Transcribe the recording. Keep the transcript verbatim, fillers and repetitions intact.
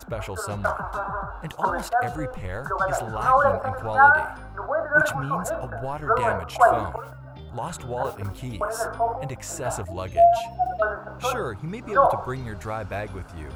special someone, and almost every pair is lacking in quality, which means a water-damaged phone, lost wallet and keys, and excessive luggage. Sure, you may be able to bring your dry bag with you,